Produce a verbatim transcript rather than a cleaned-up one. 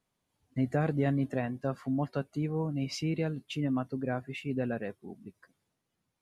Nei tardi anni trenta fu molto attivo nei serial cinematografici della Republic.